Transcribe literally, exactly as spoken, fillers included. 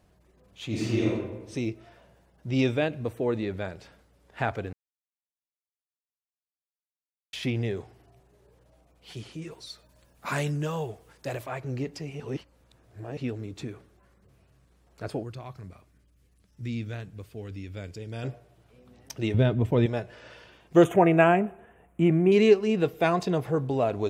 she's healed. See, the event before the event happened in she knew. He heals. I know that if I can get to heal, he might heal me too. That's what we're talking about. The event before the event. Amen? Amen? The event before the event. Verse twenty-nine, immediately the fountain of her blood was